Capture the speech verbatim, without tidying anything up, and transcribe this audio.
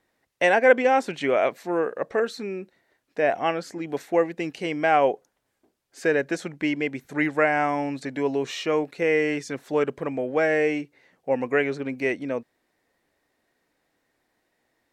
And I gotta be honest with you, uh, for a person that honestly, before everything came out, said that this would be maybe three rounds, they do a little showcase, and Floyd to put him away, or McGregor's gonna get, you know,